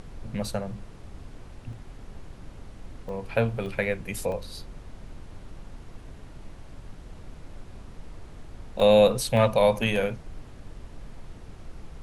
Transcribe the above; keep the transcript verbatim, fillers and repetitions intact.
مثلا. بحب الحاجات دي خالص. اه، اسمها تقاطيع.